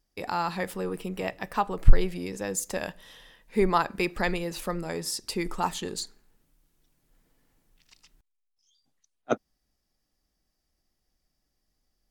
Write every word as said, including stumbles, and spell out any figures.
Uh, hopefully we can get a couple of previews as to who might be premiers from those two clashes.